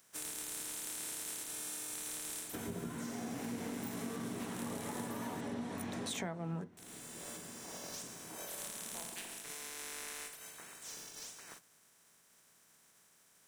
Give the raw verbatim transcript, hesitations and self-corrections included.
Let's try one more.